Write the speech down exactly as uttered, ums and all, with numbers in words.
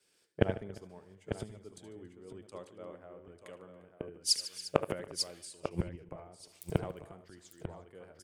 And I think it's the more interesting of the two. We really talked about how the government is affected by these social media bots and how the country Sri Lanka has